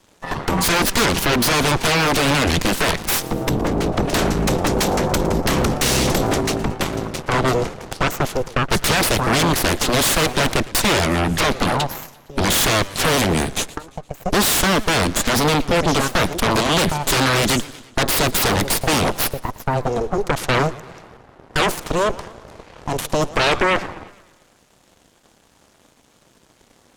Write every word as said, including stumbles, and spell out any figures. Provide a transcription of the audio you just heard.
So it's good for observing thermodynamic effects. The classic ring section is shaped like a tear or droplet, with a sharp trailing edge. This sharp edge has an important effect on the lift generated at subsonic speeds.